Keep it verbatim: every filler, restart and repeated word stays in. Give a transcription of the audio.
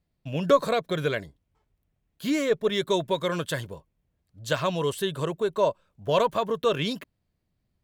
ମୁଣ୍ଡ ଖରାପ କରିଦେଲାଣି! କିଏ ଏପରି ଏକ ଉପକରଣ ଚାହିଁବ, ଯାହା ମୋ ରୋଷେଇ ଘରକୁ ଏକ ବରଫାବୃତ ରିଙ୍କ୍